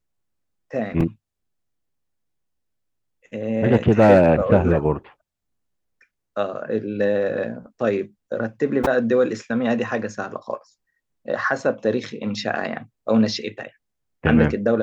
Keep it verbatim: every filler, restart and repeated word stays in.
تاني. مم. حاجة آه، كده تحب أقول سهلة لك؟ برضو. آه ال- طيب رتب لي بقى الدول الإسلامية، دي حاجة سهلة خالص. آه، حسب تاريخ إنشائها يعني أو نشأتها يعني. عندك تمام. الدولة